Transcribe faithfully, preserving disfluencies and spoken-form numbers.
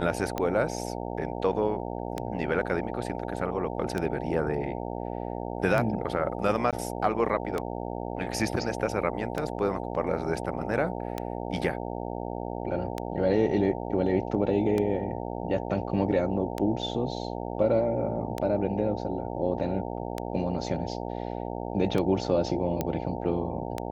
en las escuelas, en todo nivel académico, siento que es algo lo cual se debería de, de dar. O sea, nada más algo rápido. Existen estas herramientas, pueden ocuparlas de esta manera y ya. Claro, igual he, igual he visto por ahí que ya están como creando cursos para, para aprender a usarla o tener como nociones. De hecho, cursos así como, por ejemplo,